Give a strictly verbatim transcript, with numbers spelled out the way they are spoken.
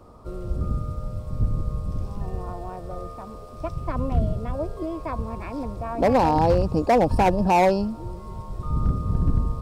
Ngoài bờ sông, sắc sông này nối với sông hồi nãy mình coi. Đúng rồi, thì có một sông thôi.